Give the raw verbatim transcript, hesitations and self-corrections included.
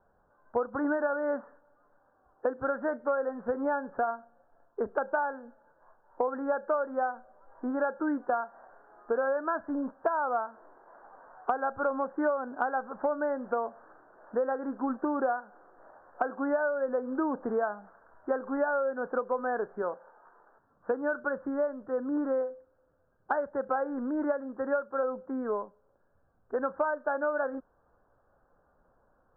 Por primera vez, el proyecto de la enseñanza estatal, obligatoria y gratuita, pero además instaba a la promoción, al fomento de la agricultura, al cuidado de la industria y al cuidado de nuestro comercio. Señor presidente, mire a este país, mire al interior productivo, que nos faltan obras de